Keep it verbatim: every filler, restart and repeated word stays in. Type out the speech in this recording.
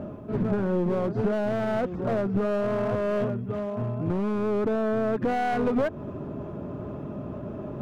باشد ازا نور قلب